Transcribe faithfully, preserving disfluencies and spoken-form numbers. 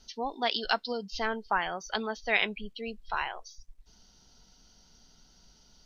won't let you upload sound files unless they're M P three files.